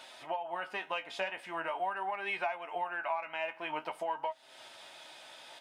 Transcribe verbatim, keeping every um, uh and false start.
well worth it. Like I said, if you were to order one of these, I would order it automatically with the four bar.